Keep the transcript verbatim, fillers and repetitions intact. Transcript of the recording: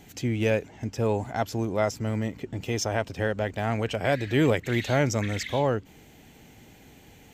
to yet until absolute last moment in case I have to tear it back down, which I had to do like three times on this car.